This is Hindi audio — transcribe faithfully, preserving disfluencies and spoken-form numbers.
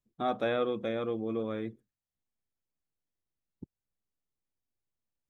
हाँ तैयार हो तैयार हो, बोलो भाई।